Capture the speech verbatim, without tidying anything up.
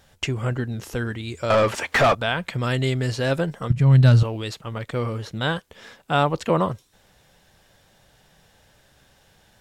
two hundred thirty of the Cutback. My name is Evan. I'm joined as always by my co-host Matt. Uh, what's going on?